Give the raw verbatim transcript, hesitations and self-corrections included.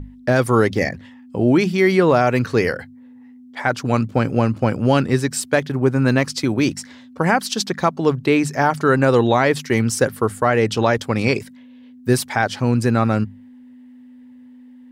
ever again. We hear you loud and clear. Patch one point one point one is expected within the next two weeks, perhaps just a couple of days after another live stream set for Friday, July twenty-eighth. This patch hones in on a